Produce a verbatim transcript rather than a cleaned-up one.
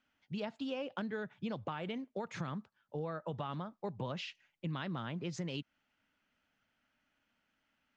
The F D A under, you know, Biden or Trump or Obama or Bush, in my mind, is an agency